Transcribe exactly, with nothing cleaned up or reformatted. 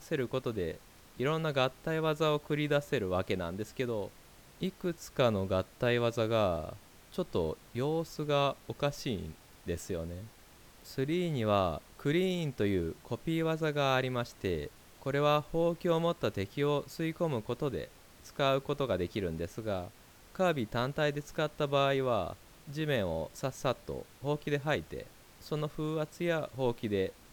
せることでいろんな合体技を繰り出せるわけなんですけど、いくつかの合体技がちょっと様子がおかしいんですよね。スリーにはクリーンというコピー技がありまして、これはほうきを持った敵を吸い込むことで使うことができるんですが、カービィ単体で使った場合は地面をさっさっとほうきで掃いて、その風圧やほうきで